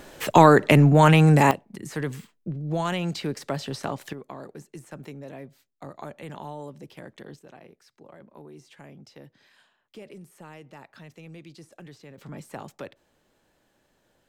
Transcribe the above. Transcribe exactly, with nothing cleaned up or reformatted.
art and wanting that sort of wanting to express yourself through art was is something that I've are in all of the characters that I explore. I'm always trying to get inside that kind of thing and maybe just understand it for myself. But